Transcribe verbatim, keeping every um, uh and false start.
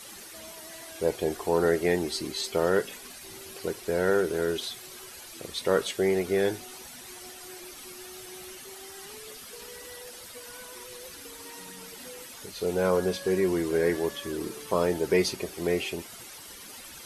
Left hand corner again, you see start. Click there. There's our start screen again. And so now in this video we were able to find the basic information